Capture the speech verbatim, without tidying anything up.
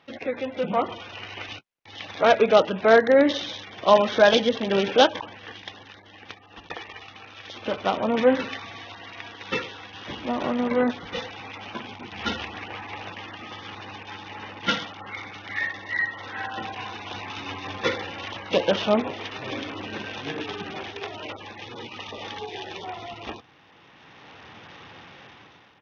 Just cooking so far. Right, we got the burgers almost ready, just need a wee flip. Just flip that one over. That one over. Get this one.